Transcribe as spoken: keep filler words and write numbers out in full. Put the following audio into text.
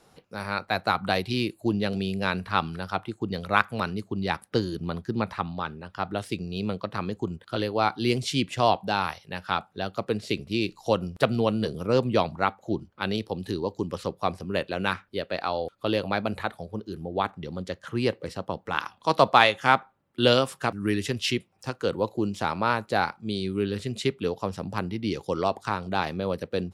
นะฮะแต่ตราบใดที่คุณยังมีงานทำนะครับที่คุณยังรักมันที่คุณอยากตื่นมันขึ้นมาทำมันนะครับแล้วสิ่งนี้มันก็ทำให้คุณเขาเรียกว่าเลี้ยงชีพชอบได้นะครับแล้วก็เป็นสิ่งที่คนจำนวนหนึ่งเริ่มยอมรับคุณอันนี้ผมถือว่าคุณประสบความสำเร็จแล้วนะอย่าไปเอาเขาเรียกไม้บรรทัดของคนอื่นมาวัดเดี๋ยวมันจะเครียดไปซะเปล่าๆข้อต่อไปครับ love ครับ relationship ถ้าเกิดว่าคุณสามารถจะมี relationship หรือความสัมพันธ์ที่ดีกับคนรอบข้างได้ไม่ว่าจะเป็น